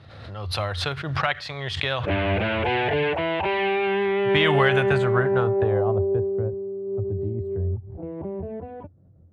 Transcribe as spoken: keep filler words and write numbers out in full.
notes are. So if you're practicing your scale, be aware that there's a root note there on the fifth fret of the D string.